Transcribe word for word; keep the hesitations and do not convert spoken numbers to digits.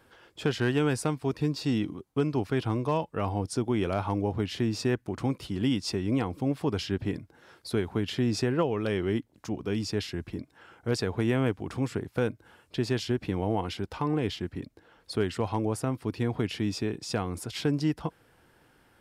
确实，因为三伏天气温度非常高，然后自古以来韩国会吃一些补充体力且营养丰富的食品，所以会吃一些肉类为主的一些食品，而且会因为补充水分，这些食品往往是汤类食品，所以说韩国三伏天会吃一些像参鸡汤